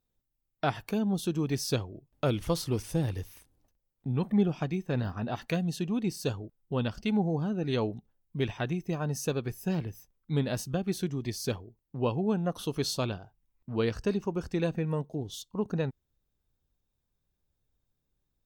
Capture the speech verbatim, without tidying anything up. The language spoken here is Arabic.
أحكام سجود السهو. الفصل الثالث. نكمل حديثنا عن أحكام سجود السهو، ونختمه هذا اليوم بالحديث عن السبب الثالث من أسباب سجود السهو، وهو النقص في الصلاة، ويختلف باختلاف المنقوص ركنا